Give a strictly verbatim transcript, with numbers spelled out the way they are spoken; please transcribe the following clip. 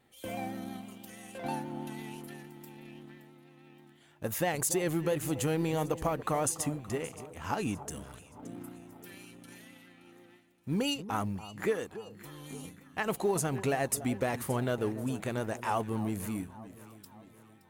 And thanks to everybody for joining me on the podcast today. How you doing? Me, I'm good. And of course, I'm glad to be back for another week, another album review.